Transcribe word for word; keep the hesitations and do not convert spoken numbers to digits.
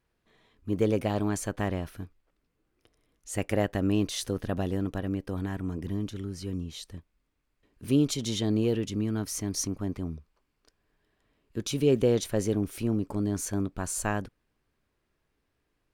Me delegaram essa tarefa. Secretamente estou trabalhando para me tornar uma grande ilusionista. vinte de janeiro de mil novecentos e cinquenta e um. Eu tive a ideia de fazer um filme condensando o passado